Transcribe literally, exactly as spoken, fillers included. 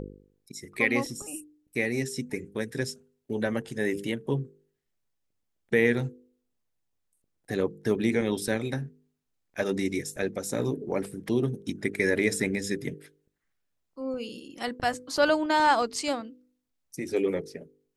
Dice, ¿qué ¿Cómo harías, fue? si- qué harías si te encuentras una máquina del tiempo, pero te, lo, te obligan a usarla? ¿A dónde irías? ¿Al pasado o al futuro? Y te quedarías en ese tiempo. Uy, al pas solo una opción. Sí, solo una opción.